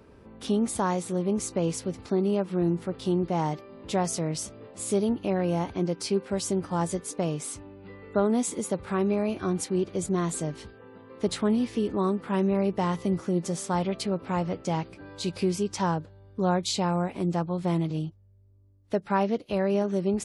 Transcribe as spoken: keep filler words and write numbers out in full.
King-size living space with plenty of room for king bed, dressers, sitting area and a two-person closet space. Bonus is the primary ensuite is massive. The twenty feet long primary bath includes a slider to a private deck, jacuzzi tub, large shower and double vanity. The private area living